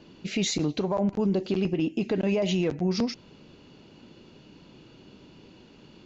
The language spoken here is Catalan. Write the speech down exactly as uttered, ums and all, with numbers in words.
difícil trobar un punt d'equilibri i que no hi hagi abusos